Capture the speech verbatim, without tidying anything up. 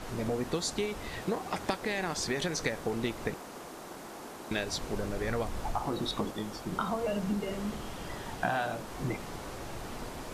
nemovitosti, no a také na svěřenské fondy, které dnes budeme věnovat. Ahoj, Zuzko, vždycky. Ahoj, dobrý den. Uh,